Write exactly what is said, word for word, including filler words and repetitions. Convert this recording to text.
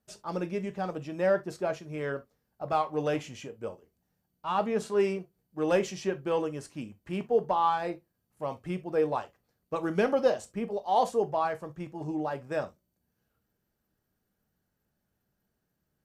I'm going to give you kind of a generic discussion here about relationship building. Obviously, relationship building is key. People buy from people they like. But remember this, people also buy from people who like them.